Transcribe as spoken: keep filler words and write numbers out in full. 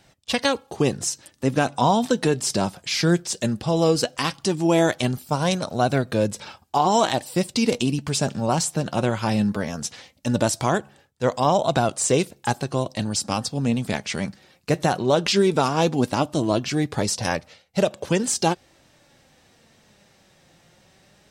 Check out Quince. They've got all the good stuff, shirts and polos, activewear and fine leather goods, all at fifty to eighty percent less than other high-end brands. And the best part? They're all about safe, ethical, and responsible manufacturing. Get that luxury vibe without the luxury price tag. Hit up quince dot com.